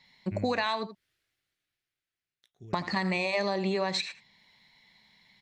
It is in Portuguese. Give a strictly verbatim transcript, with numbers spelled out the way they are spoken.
Um Hum. curau uma Curau. canela ali, eu acho que